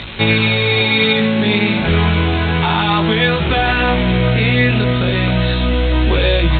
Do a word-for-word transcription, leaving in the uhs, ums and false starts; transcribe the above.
me, I will bow in the place where you